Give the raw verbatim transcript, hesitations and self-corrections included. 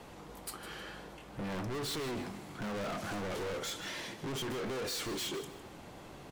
Yeah, we'll see how that how that works. You also get this, which